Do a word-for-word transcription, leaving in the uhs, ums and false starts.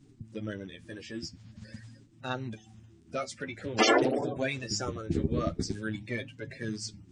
the moment it finishes. And that's pretty cool. I think the way that Sound Manager works is really good because